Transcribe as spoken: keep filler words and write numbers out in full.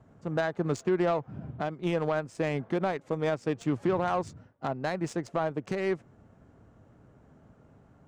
I'm back in the studio. I'm Ian Wentz saying good night from the S H U Fieldhouse on ninety-six point five The Cave.